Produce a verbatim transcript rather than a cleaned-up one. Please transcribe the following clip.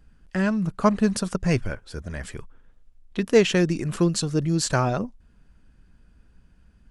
"And the contents of the paper," said the nephew. "Did they show the influence of the new style?"